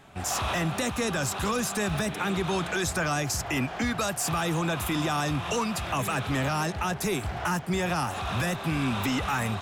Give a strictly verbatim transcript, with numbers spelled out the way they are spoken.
Entdecke das größte Wettangebot Österreichs in über zweihundert Filialen und auf Admiral punkt at. Admiral. Wetten wie ein